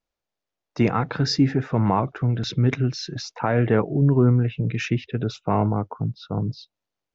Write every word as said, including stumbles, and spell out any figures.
Die aggressive Vermarktung des Mittels ist Teil der unrühmlichen Geschichte des Pharmakonzerns.